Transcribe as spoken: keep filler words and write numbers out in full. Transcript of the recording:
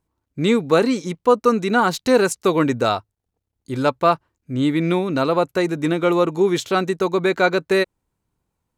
ನೀವ್ ಬರೀ ಇಪ್ಪತ್ತೊಂದ್ ದಿನ ಅಷ್ಟೇ ರೆಸ್ಟ್ ತಗೊಂಡಿದ್ದಾ? ಇಲ್ಲಪ್ಪ, ನೀವಿನ್ನೂ ನಲವತ್ತೈದ್ ದಿನಗಳ್ವರ್ಗೂ ವಿಶ್ರಾಂತಿ ತಗೋಬೇಕಾಗತ್ತೆ!